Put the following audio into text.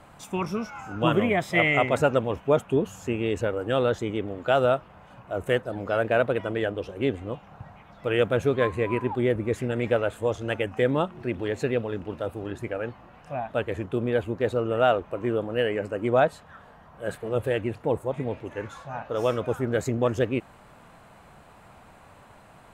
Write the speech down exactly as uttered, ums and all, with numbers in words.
esforços, bueno, podria ser... Ha, ha passat a molts puestos, sigui Cerdanyola, sigui Montcada, de fet, a Montcada encara perquè també hi ha dos equips, no? Però jo penso que si aquí a Ripollet tingués una mica d'esforç en aquest tema, Ripollet seria molt important futbolísticament. Clar. Perquè si tu mires el que és el de dalt, per dir-ho de manera, i els d'aquí baix, es poden fer equips molt forts i molt potents. Clar. Però bueno, pots tindre cinc bons equips.